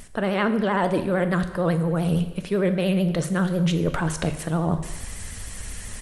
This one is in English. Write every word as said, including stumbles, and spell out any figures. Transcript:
But I am glad that you are not going away if your remaining does not injure your prospects at all.